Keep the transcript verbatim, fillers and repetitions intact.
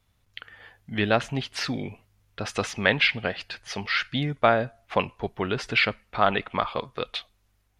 Wir lassen nicht zu, dass das Menschenrecht zum Spielball von populistischer Panikmache wird.